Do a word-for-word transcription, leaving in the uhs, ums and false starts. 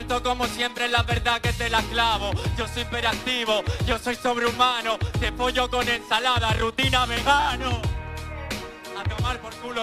Como siempre la verdad que te la clavo. Yo soy hiperactivo, yo soy sobrehumano. Te pollo con ensalada, rutina vegano. A tomar por culo.